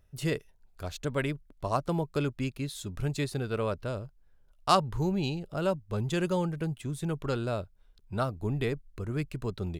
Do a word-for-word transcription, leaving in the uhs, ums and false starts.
ఛే! కష్టపడి పాత మొక్కలు పీకి శుభ్రం చేసిన తరువాత, ఆ భూమి అలా బంజరుగా ఉండటం చూసినప్పుడల్లా నా గుండె బరువెక్కిపోతుంది.